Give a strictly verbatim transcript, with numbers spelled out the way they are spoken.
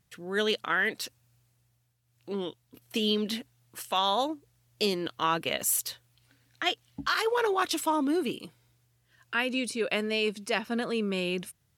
really aren't themed fall in August. I I want to watch a fall movie. I do too. And they've definitely made